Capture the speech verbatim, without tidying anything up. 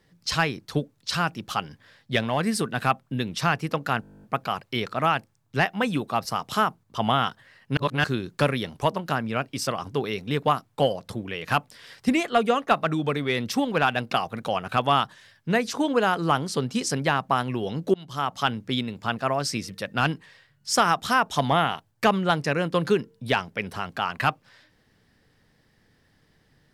ใช่ทุกชาติพันธุ์อย่างน้อยที่สุดนะครับหนึ่งชาติที่ต้องการประกาศเอกราชและไม่อยู่กับสหภาพพม่านั่นคือกะเหรี่ยงเพราะต้องการมีรัฐอิสระของตัวเองเรียกว่ากอทูเลครับทีนี้เราย้อนกลับมาดูบริเวณช่วงเวลาดังกล่าวกันก่อนนะครับว่าในช่วงเวลาหลังสนธิสัญญาปางหลวงกุมภาพันธ์ปีหนึ่งพันเก้าร้อยสี่สิบเจ็ดนั้นสหภาพพม่ากำลังจะเริ่มต้นขึ้นอย่างเป็นทางการครับ